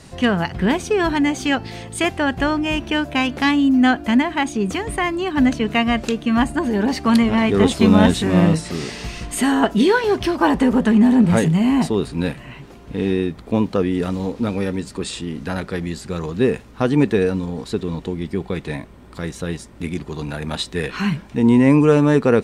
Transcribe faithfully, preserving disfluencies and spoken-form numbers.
今日は詳しいお話を瀬戸陶芸協会会員の棚橋淳さんにお話を伺っていきます。どうぞよろしくお願いいたします。さあいよいよ今日からということになるんですね。はい、そうですね、えー、この度あの名古屋三越七階美術画廊で初めてあの瀬戸の陶芸協会展開催できることになりまして、はい、でにねんぐらい前から